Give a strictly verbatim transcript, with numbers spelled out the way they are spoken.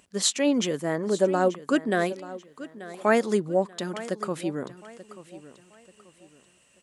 The stranger then, with a loud good night, quietly walked out of the coffee room.